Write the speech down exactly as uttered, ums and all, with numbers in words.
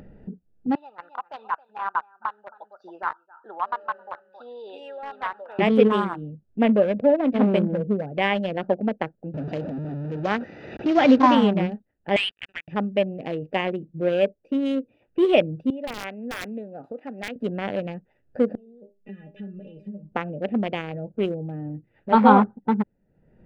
ไม่อย่างนั้นก็เป็นแบบแนวแบบมันบดอบชีสอะหรือว่ามันมันบดที่มีน้ำเกลือน่าจะดีมันบดเพราะมันทำเป็นหัวหัวได้ไงแล้วเขาก็มาตักกินของใครของมันหรือว่าพี่ว่าอันนี้ก็ดีนะอะไรทำเป็นไอ้กาลิกเบรดที่ที่เห็นที่ร้านร้านหนึ่งอ่ะเขาทำน่ากินมากเลยนะคือทำไอ้ขนมปังเนี่ยก็ธรรมดาเนาะกริลมาแล้วก็